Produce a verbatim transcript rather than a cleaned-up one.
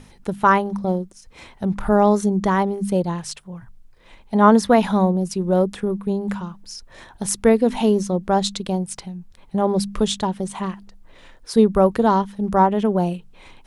the fine clothes, and pearls and diamonds they'd asked for. And on his way home, as he rode through a green copse, a sprig of hazel brushed against him and almost pushed off his hat. So he broke it off and brought it away,